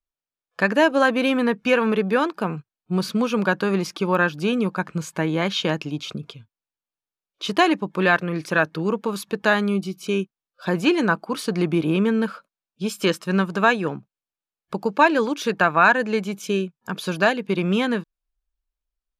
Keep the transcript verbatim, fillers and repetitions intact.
Когда я была беременна первым ребенком, мы с мужем готовились к его рождению как настоящие отличники. Читали популярную литературу по воспитанию детей, ходили на курсы для беременных, естественно, вдвоем. Покупали лучшие товары для детей, обсуждали перемены.